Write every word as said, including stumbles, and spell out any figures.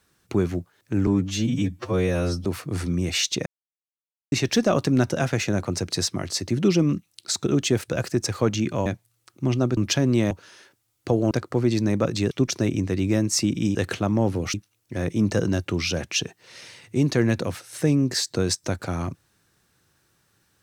wpływu ludzi i pojazdów w mieście. Gdy się czyta o tym, natrafia się na koncepcję Smart City. W dużym skrócie w praktyce chodzi o, można by łączenie, połączenie, tak powiedzieć, najbardziej sztucznej inteligencji i reklamowości internetu rzeczy. Internet of Things to jest taka